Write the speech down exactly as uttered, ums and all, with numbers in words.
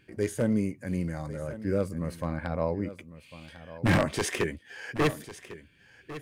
They send me an email and they're like, dude, that was the most fun I had all week. No, I'm just kidding. No, if, I'm just kidding.